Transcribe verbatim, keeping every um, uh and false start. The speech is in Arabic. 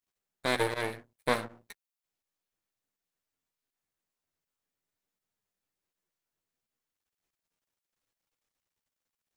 ايوه ايوه فاهم.